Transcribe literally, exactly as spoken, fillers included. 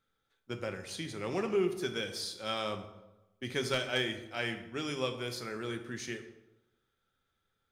the better season. I want to move to this um, because I, I I really love this and I really appreciate